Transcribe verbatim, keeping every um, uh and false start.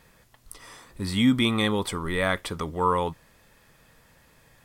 is you being able to react to the world